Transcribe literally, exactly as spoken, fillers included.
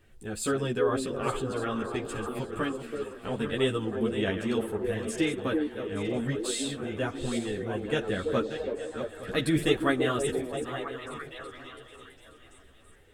Yeah, certainly there are some options around the Big Ten footprint. I don't think any of them would be ideal for Penn State, but you know, we'll reach that point when we get there. But I do think right now is the